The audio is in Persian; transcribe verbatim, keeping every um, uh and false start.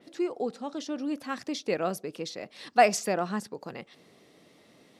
توی اتاقش رو روی تختش دراز بکشه و استراحت بکنه.